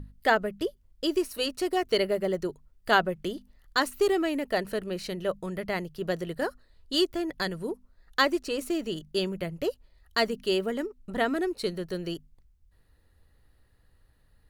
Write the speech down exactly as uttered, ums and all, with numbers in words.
కాబట్టి ఇది స్వేచ్ఛగా తిరగగలదు కాబట్టి అస్థిరమైన కన్ఫర్మేషన్లో ఉండటానికి బదులుగా ఈథేన్ అణువు, అది చేసేది ఏమిటంటే అది కేవలం భ్రమణం చెందుతుంది.